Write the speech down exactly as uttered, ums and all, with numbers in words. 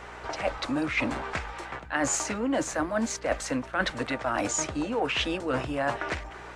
detect motion. As soon as someone steps in front of the device, he or she will hear